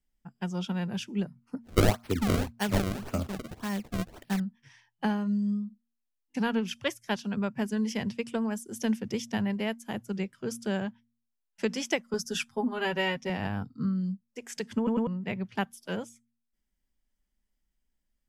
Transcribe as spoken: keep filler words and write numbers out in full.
Also schon in der Schule. Also das wird total gut an. Ähm, genau, du sprichst gerade schon über persönliche Entwicklung. Was ist denn für dich dann in der Zeit so der größte, für dich der größte Sprung oder der, der mh, dickste Knoten, der geplatzt ist?